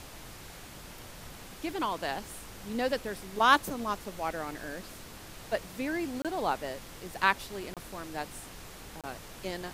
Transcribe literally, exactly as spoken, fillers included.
Given all this, we know that there's lots and lots of water on Earth, but very little of it is actually in a form that's uh, in